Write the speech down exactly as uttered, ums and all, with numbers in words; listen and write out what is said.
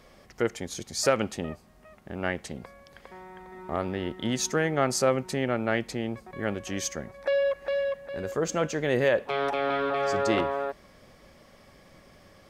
fifteen, sixteen, seventeen, and nineteen. On the E string, on seventeen, on nineteen, you're on the G string. And the first note you're going to hit is a D.